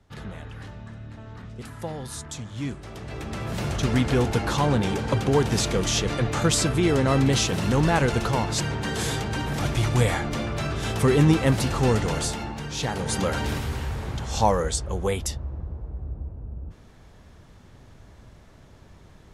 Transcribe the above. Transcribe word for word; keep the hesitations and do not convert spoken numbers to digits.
Commander, it falls to you to rebuild the colony aboard this ghost ship and persevere in our mission, no matter the cost. But beware, for in the empty corridors, shadows lurk, and horrors await.